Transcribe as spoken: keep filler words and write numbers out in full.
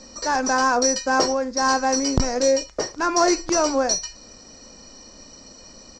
Kanda wita wonja da mi mere na mo ikio mwe